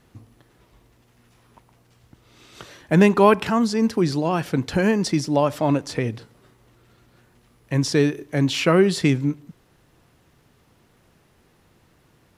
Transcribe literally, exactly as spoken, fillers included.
And then God comes into his life and turns his life on its head and says, and shows him